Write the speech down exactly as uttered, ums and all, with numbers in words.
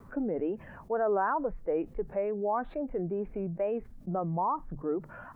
committee would allow the state to pay Washington, D C based the Moss Group